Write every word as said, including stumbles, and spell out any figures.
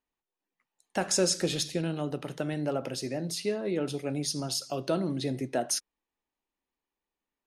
Taxes que gestionen el Departament de la Presidència i els organismes autònoms i entitats.